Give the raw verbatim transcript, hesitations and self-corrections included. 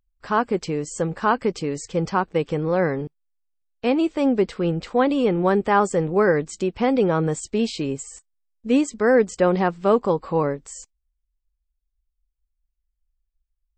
Cockatoos. Some cockatoos can talk. They can learn anything between twenty and one thousand words depending on the species. These birds don't have vocal cords.